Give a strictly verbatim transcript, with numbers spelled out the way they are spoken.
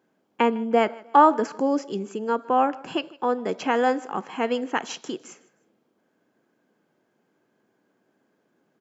and that all the schools in Singapore take on the challenge of having such kids.